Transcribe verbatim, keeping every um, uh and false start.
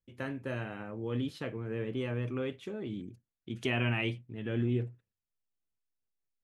y tanta bolilla como debería haberlo hecho y, y quedaron ahí, en el olvido.